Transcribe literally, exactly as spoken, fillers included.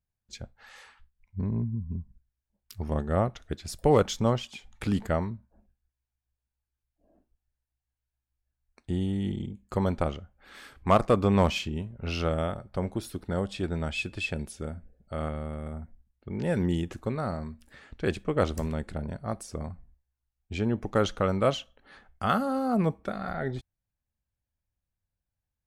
Mhm. Uwaga, czekajcie, społeczność, klikam i komentarze. Marta donosi, że Tomku stuknęło ci jedenaście tysięcy. Eee, nie mi, tylko nam. Czekajcie, pokażę wam na ekranie. A co? Zieniu, pokażesz kalendarz? A, no tak.